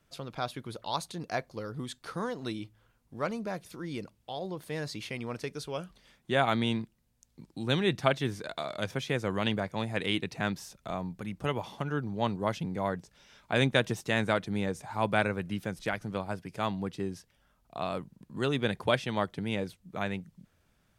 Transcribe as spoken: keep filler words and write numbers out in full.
from the past week was Austin Eckler, who's currently running back three in all of fantasy. Shane, you want to take this away? Yeah, I mean, limited touches, uh, especially as a running back, only had eight attempts, um, but he put up one hundred one rushing yards. I think that just stands out to me as how bad of a defense Jacksonville has become, which is uh, really been a question mark to me, as I think